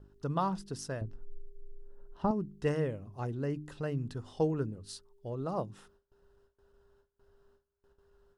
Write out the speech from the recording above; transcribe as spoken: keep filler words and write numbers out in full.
The Master said, "How dare I lay claim to holiness or love?